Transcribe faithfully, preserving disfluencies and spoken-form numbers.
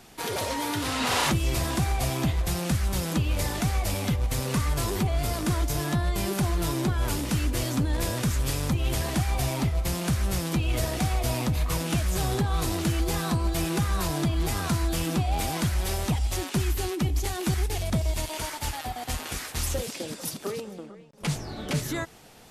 Spring.